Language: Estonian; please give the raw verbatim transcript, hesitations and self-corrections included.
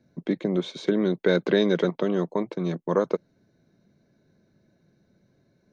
pikendusse sõlminud peatreener Antonio Conte nii et Morata